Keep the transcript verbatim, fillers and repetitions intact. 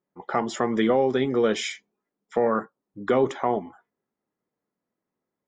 comes from the Old English for "goat home".